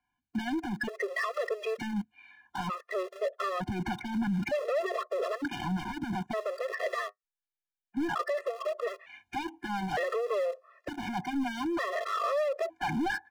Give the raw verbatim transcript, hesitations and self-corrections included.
bán bằng cơm truyền thống là cơm chiên tây. Ờ, thì, ờ, thì thật ra mình cái đối với đặc biệt là bánh kẹo nữa thì thật ra mình có thể là ở cái phân khúc là các uh, gọi là rural, tức là cái nhóm mà ở các tỉnh á,